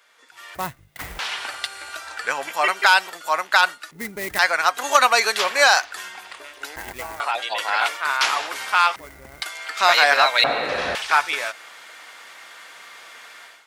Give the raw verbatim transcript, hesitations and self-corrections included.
ไปเดี๋ยวผมขอทำการผมขอทำการวิ่งไปไกลก่อนนะครับทุกคนทำอะไรกันอยู่ครับเนี่ยขายของหาอาวุธฆ่าคนฆ่าใครครับฆ่าพี่อะ